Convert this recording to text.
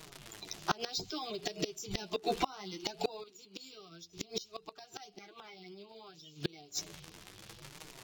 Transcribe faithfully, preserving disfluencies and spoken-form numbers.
А на что мы тогда тебя покупали, такого дебила, что ты ничего показать нормально не можешь, блядь?